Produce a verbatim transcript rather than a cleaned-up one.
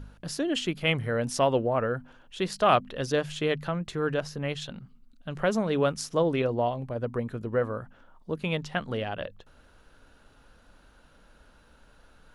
As soon as she came here and saw the water, she stopped as if she had come to her destination, and presently went slowly along by the brink of the river, looking intently at it.